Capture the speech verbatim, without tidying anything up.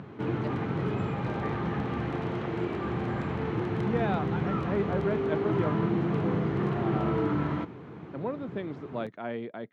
Yeah, I I I read I've read the article before, um, and one of the things that, like, I I